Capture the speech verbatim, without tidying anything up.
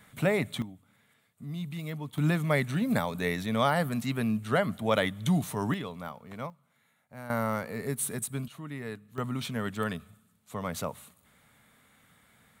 play to me being able to live my dream nowadays. You know, I haven't even dreamt what I do for real now, you know? Uh, it's, it's been truly a revolutionary journey for myself.